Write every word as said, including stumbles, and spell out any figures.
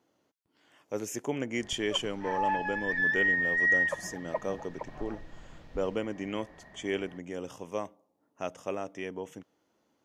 אז לסיכום נגיד שיש היום בעולם הרבה מאוד מודלים לעבודה עם סוסים מהקרקע בטיפול. בהרבה מדינות כשילד מגיע לחווה, ההתחלה תהיה באופן